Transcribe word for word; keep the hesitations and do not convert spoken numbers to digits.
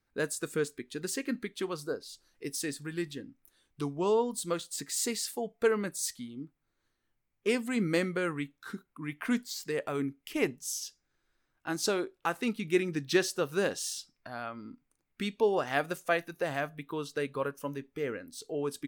That's the first picture. The second picture was this. It says religion. The world's most successful pyramid scheme. Every member rec- recruits their own kids. And so I think you're getting the gist of this. Um, people have the faith that they have because they got it from their parents, or it's